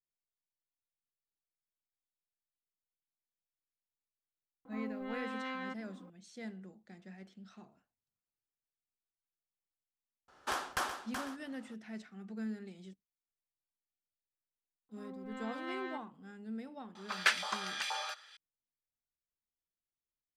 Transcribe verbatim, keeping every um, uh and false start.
可以的，我也去查一下有什么线路，感觉还挺好啊。一个月那确实太长了，不跟人联系。对对对，主要是没网啊，这没网就有点难受。